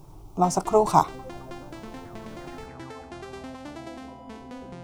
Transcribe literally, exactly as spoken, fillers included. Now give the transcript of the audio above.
รอสักครู่ค่ะ